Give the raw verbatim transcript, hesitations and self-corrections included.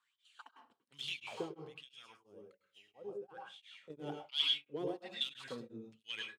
because I was like, what is that? And I, I, while I didn't understand what it